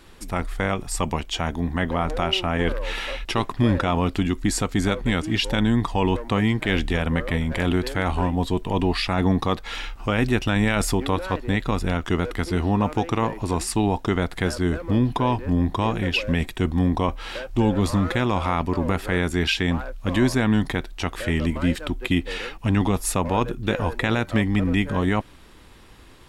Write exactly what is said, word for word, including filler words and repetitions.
fel szabadságunk megváltásáért. Csak munkával tudjuk visszafizetni az Istenünk, halottaink és gyermekeink előtt felhalmozott adósságunkat. Ha egyetlen jelszót adhatnék az elkövetkező hónapokra, az a szó a következő: munka, munka és még több munka. Dolgoznunk kell a háború befejezésén. A győzelmünket csak félig vívtuk ki. A nyugat szabad, de a kelet még mindig a Japán